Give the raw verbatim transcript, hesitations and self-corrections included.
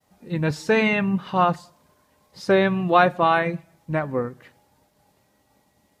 in the same host, same Wi-Fi network.